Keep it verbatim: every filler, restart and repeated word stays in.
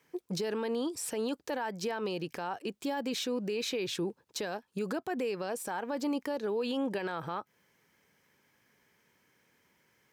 Germany, संयुक्तराज्यामेरिका इत्यादिषु देशेषु च युगपदेव सार्वजनिक रोइङ्ग् गणाः